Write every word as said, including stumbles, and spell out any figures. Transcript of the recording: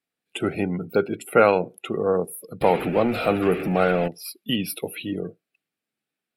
to him that it fell to earth about one hundred miles east of here.